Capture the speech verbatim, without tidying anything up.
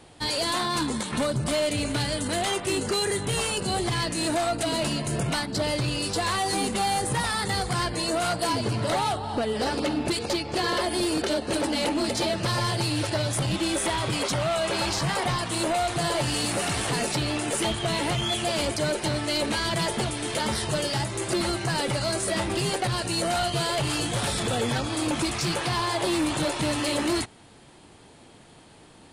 हो तेरी मलमल की कुर्ती गुलाबी हो गई, मन चली चाल के नवाबी हो गई। तो पलम पिचकारी जो तूने मुझे मारी, तो सीधी सादी छोरी शराबी हो गई। जींस पहनने जो तूने मारा तुमका, तो लट्टू पड़ोसन की भाभी हो गई। पलम पिचकारी जो तूने